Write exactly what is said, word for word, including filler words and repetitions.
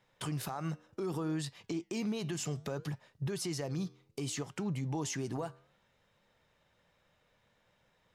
Être une femme heureuse et aimée de son peuple, de ses amis et surtout du beau Suédois.